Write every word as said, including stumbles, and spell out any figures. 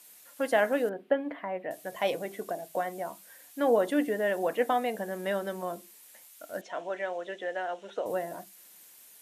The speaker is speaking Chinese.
或者假如说有的灯开着，那他也会去把它关掉。那我就觉得我这方面可能没有那么呃强迫症，我就觉得无所谓了。